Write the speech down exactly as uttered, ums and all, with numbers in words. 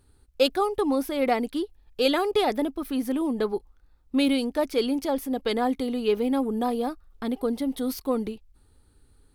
Account మూసేయడానికి ఎలాంటి అదనపు ఫీజులు ఉండవు, మీరు ఇంకా చెల్లించాల్సిన పెనాల్టీలు ఏవైనా ఉన్నాయా అని కొంచెం చూస్కోండి.